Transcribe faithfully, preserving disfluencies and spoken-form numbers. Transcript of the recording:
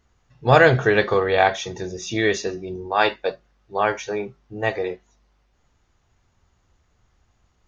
Modern critical reaction to the series has been light but largely negative.